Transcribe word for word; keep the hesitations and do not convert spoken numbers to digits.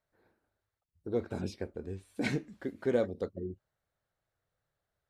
すごく楽しかったです。ク、クラブとか